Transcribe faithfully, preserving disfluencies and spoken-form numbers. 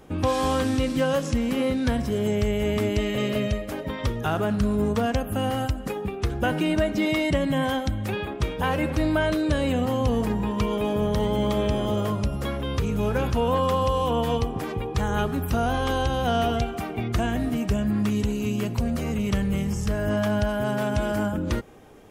Only just in a day. Abantu barapfa bakibagirana ariko Imana yo ihoraho ntabwo ipfa kandi igambiriye kungirira neza.